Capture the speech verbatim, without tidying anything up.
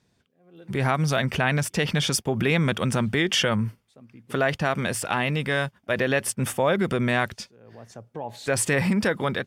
Wir haben so ein kleines technisches Problem mit unserem Bildschirm. Vielleicht haben es einige bei der letzten Folge bemerkt, dass der Hintergrund